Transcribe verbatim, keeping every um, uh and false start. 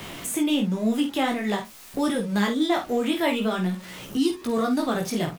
മനസ്സിനെ നോവിക്കാനുള്ള ഒരു നല്ല ഒഴികഴിവാണ് ഈ തുറന്നു പറച്ചില.